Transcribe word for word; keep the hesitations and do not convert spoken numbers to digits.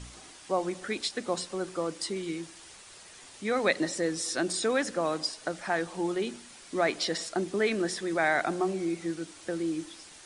while we preach the gospel of God to you. You are witnesses, and so is God, of how holy, righteous and blameless we were among you who believed.